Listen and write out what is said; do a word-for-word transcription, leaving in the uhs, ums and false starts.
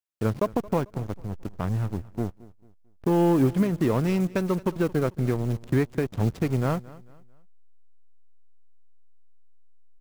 이런 서포트 활동 같은 것도 많이 하고 있고, 또 요즘에 이제 연예인 팬덤 소비자들 같은 경우는 기획사의 정책이나